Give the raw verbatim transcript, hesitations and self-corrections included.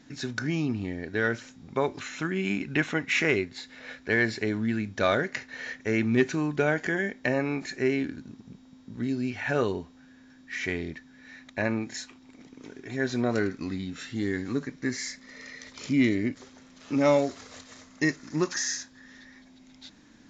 of green here. There are th about three different shades. There's a really dark, a middle darker, and a really hell shade. And here's another leaf here. Look at this here. Now, it looks